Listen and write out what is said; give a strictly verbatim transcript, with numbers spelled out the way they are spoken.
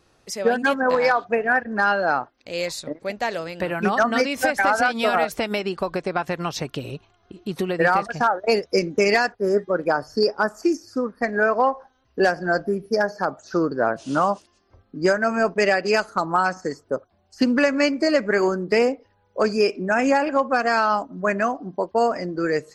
Se va Yo no me voy a operar nada. Eso, ¿eh? Cuéntalo, venga. Pero no, no, no dice este señor, toda... este médico que te va a hacer no sé qué. Y tú le Pero dices vamos que... a ver, entérate, porque así, así surgen luego las noticias absurdas, ¿no? Yo no me operaría jamás esto. Simplemente le pregunté, oye, ¿no hay algo para, bueno, un poco endurecer